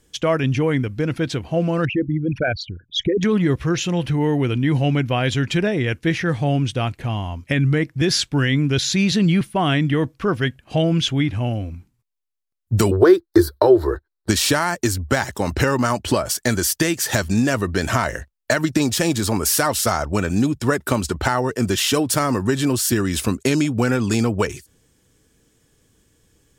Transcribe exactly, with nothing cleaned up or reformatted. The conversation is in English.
Start enjoying the benefits of homeownership even faster. Schedule your personal tour with a new home advisor today at Fisher Homes dot com and make this spring the season you find your perfect home sweet home. The wait is over. The Chi is back on Paramount Plus, and the stakes have never been higher. Everything changes on the South Side when a new threat comes to power in the Showtime original series from Emmy winner Lena Waithe.